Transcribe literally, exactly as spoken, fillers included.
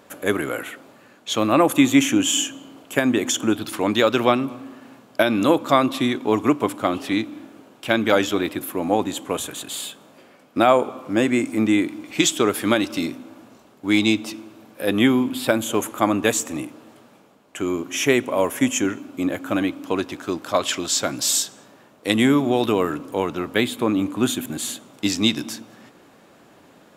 everywhere. So none of these issues can be excluded from the other one, and no country or group of countries can be isolated from all these processes. Now, maybe in the history of humanity, we need a new sense of common destiny to shape our future in economic, political, cultural sense. A new world order based on inclusiveness is needed.